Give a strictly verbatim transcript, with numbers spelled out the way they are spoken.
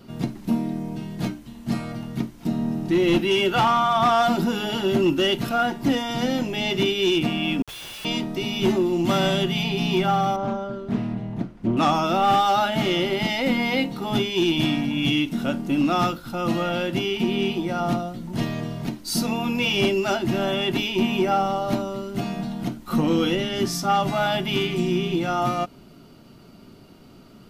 तेरी राह देखत मेरी बीती उमरिया, ना आए कोई खत ना खबरिया, सुनी नगरिया खोए सावरिया।